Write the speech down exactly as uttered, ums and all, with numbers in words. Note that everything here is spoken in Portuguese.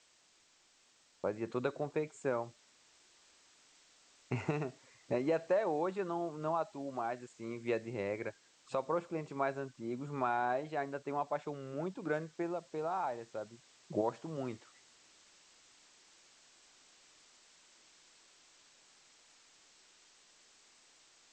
Fazia toda a confecção. É, e até hoje eu não, não atuo mais assim, via de regra, só para os clientes mais antigos, mas ainda tenho uma paixão muito grande pela, pela área, sabe? Gosto muito.